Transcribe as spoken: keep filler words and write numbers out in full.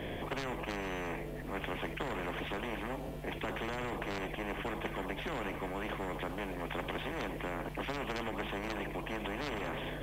Creo que nuestro sector, el oficialismo, está claro que tiene fuertes convicciones, como dijo también nuestra presidenta. Nosotros tenemos que seguir discutiendo ideas.